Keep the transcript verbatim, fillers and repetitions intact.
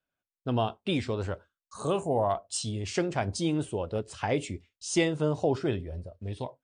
那么 D 说的是合伙企业生产经营所得采取先分后税的原则，没错。